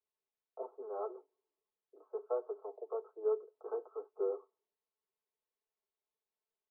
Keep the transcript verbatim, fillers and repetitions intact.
En finale, il fait face à son compatriote Greg Foster.